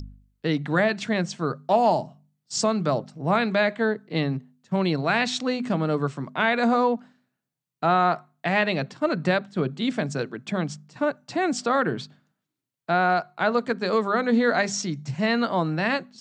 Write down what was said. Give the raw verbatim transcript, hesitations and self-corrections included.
a grad transfer, all Sunbelt linebacker in Tony Lashley coming over from Idaho, uh, adding a ton of depth to a defense that returns t- ten starters. Uh, I look at the over under here. I see ten on that.